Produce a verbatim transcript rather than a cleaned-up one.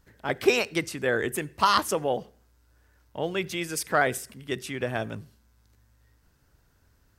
I can't get you there. It's impossible. Only Jesus Christ can get you to heaven.